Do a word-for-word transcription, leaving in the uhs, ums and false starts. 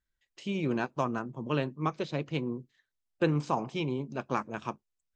ที่อยู่ณตอนนั้น ผมก็เลยมักจะใช้เพลงเป็น สอง ที่นี้หลัก ๆ นะครับ